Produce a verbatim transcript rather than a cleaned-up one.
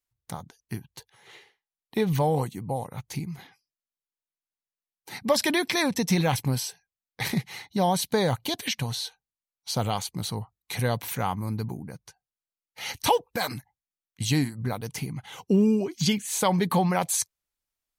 tittad ut. Det var ju bara Tim. Vad ska du klä ut dig till, Rasmus? Ja, spöke förstås, sa Rasmus och kröp fram under bordet. Toppen! Jublade Tim. Åh, gissa om vi kommer att